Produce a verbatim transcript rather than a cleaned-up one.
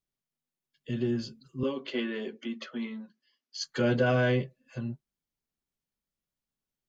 It is located between Skudai and